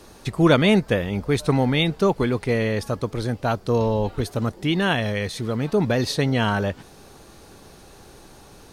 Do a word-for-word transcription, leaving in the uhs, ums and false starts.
Sicuramente in questo momento quello che è stato presentato questa mattina è sicuramente un bel segnale.